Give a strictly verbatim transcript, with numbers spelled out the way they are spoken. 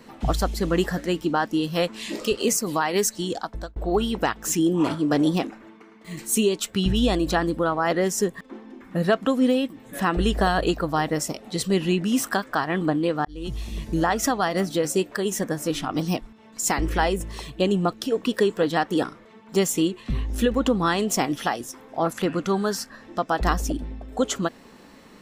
और सबसे बड़ी खतरे की बात यह है कि इस वायरस की अब तक कोई वैक्सीन नहीं बनी है। सी एच पी वी यानी चांदीपुरा वायरस रेप्टोविरेट फैमिली का एक वायरस है जिसमें रेबीज का कारण बनने वाले लाइसा वायरस जैसे कई सदस्य शामिल हैं। सैंडफ्लाइज यानी मक्खियों की कई प्रजातियां जैसे फ्लेबोटोमाइन सैंडफ्लाइज और फ्लेबोटोमस पपाटासी कुछ